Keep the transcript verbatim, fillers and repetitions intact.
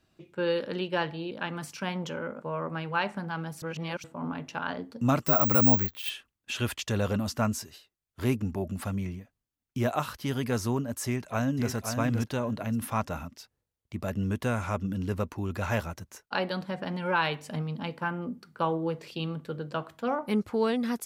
Legally, I'm a stranger for my wife and I'm a stranger for my child. Marta Abramowitsch, Schriftstellerin aus Danzig, Regenbogenfamilie. Ihr achtjähriger Sohn erzählt allen, dass er zwei Mütter und einen Vater hat. Die beiden Mütter haben in Liverpool geheiratet. I don't have any rights. I mean, I can't go with him to the doctor. In Polen hat